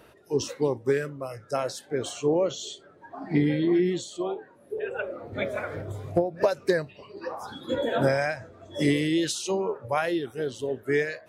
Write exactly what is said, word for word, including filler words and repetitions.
os problemas das pessoas e isso poupa tempo, né? E isso vai resolver